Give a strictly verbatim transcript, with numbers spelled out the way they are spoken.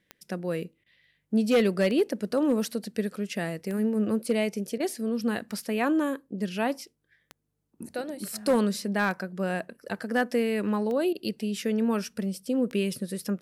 с тобой неделю горит, а потом его что-то переключает, и он, он теряет интерес, его нужно постоянно держать в тонусе. В тонусе, да, как бы. А когда ты малой, и ты еще не можешь принести ему песню, то есть там